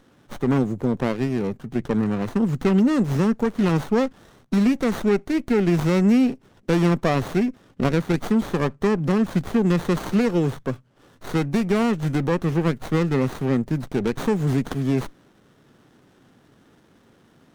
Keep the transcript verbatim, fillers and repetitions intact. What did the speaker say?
justement, vous comparez euh, toutes les commémorations. Vous terminez en disant, quoi qu'il en soit, il est à souhaiter que les années ayant passé, la réflexion sur octobre dans le futur ne se sclérose pas, se dégage du débat toujours actuel de la souveraineté du Québec. Ça, vous écrivez